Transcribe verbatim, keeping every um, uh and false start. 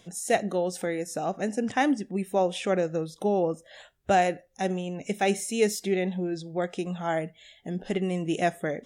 set goals for yourself. And sometimes we fall short of those goals. But I mean, if I see a student who is working hard and putting in the effort,